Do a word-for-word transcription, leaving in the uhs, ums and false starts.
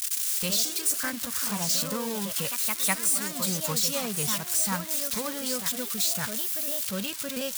弟子術監督から指導を受け、ひゃくさんじゅうごしあいでひゃくさん盗塁を記録したトリプル A